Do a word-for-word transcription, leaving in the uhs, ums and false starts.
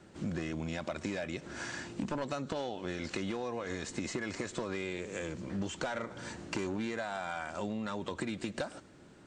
de unidad partidaria, y por lo tanto el que yo este, hiciera el gesto de eh, buscar que hubiera una autocrítica